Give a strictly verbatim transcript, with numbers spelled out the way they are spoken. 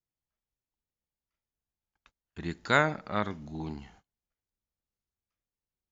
река Аргунь.